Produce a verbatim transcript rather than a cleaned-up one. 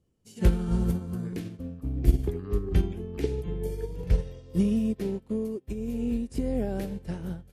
你不顾一切让它